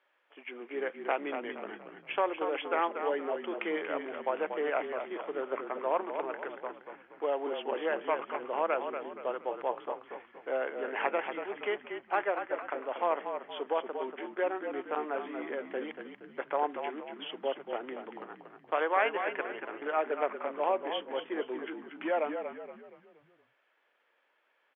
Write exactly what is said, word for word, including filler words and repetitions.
تو جنوبی تامین میکنه. سال گذشته هم وایناتو که فعالیت اساسی خود از قندهار متمرکز بود و ولسوالی اساس قندهار از طالبان پاک ساخت. یعنی هدفی بود که اگر در قندهار ثبات به وجود بیارن میتونن از این طریق به تمام جنوب ثبات تامین بکنن. طالبان این فکر میکنن که اگر در قندهار به ثباتی به وجود بیارن